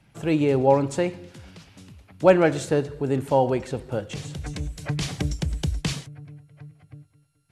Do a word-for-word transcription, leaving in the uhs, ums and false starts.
Three-year warranty, when registered within four weeks of purchase.